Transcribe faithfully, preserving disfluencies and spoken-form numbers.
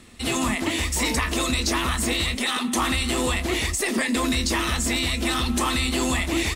Sitaki unicharazie kila mtu anijue, sipendi unicharazie kila mtu anijue.